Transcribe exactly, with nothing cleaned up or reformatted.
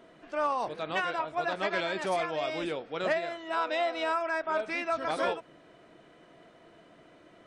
Jota no, Nada que, Jota no, que lo ha dicho Balboa, Bullo. Buenos días. En la media hora de partido.